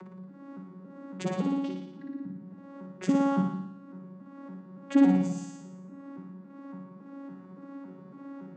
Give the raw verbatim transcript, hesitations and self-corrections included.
dress.